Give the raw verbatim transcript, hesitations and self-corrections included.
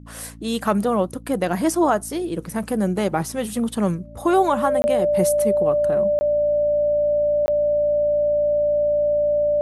이 감정을 어떻게 내가 해소하지? 이렇게 생각했는데 말씀해주신 것처럼 포용을 하는 게 베스트일 것 같아요.